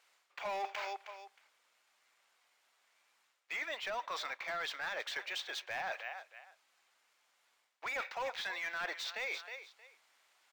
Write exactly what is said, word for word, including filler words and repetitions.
Pope, Pope, Pope. The evangelicals and the charismatics are just as bad. We have popes in the United States.